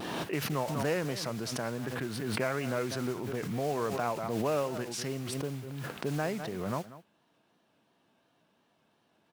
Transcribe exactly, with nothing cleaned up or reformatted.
if not their misunderstanding, because Gary knows a little bit more about the world, it seems, than, than they do. And I'll